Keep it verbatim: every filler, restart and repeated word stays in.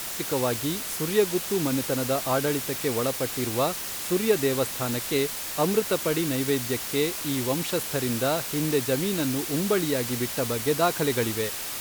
ವೈಯಕ್ತಿಕವಾಗಿ ಸುರ್ಯಗುತ್ತು ಮನೆತನದ ಆಡಳಿತಕ್ಕೆ ಒಳಪಟ್ಟಿರುವ ಸುರ್ಯ ದೇವಸ್ಥಾನಕ್ಕೆ ಅಮೃತಪಡಿ ನೈವೇದ್ಯಕ್ಕೆ ಈ ವಂಶಸ್ಥರಿಂದ ಹಿಂದೆ ಜಮೀನನ್ನು ಉಂಬಳಿಯಾಗಿ ಬಿಟ್ಟ ಬಗ್ಗೆ ದಾಖಲೆಗಳಿವೆ.